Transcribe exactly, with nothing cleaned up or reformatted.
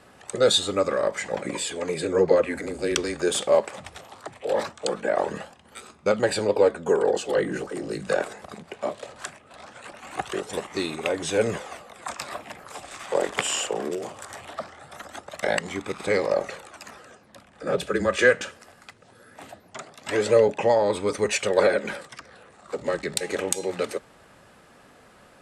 And this is another optional piece. When he's in robot, you can either leave this up or, or down. That makes him look like a girl, so I usually leave that up. You flip the legs in, like so, and you put the tail out. And that's pretty much it. There's no claws with which to land. That might make it a little difficult.